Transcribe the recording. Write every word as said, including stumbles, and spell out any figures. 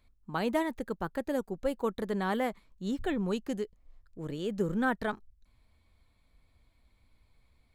மைதானத்துக்கு பக்கத்துல குப்பை கொட்டுறதுனால ஈக்கள் மொய்க்குது, ஒரே துர்நாற்றம்.